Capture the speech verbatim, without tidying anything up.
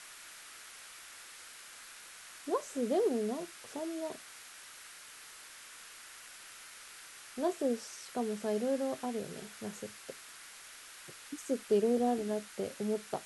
ナスでもな、そんな、ナスしかもさ、いろいろあるよね、ナスって。ナスっていろいろあるなって思った。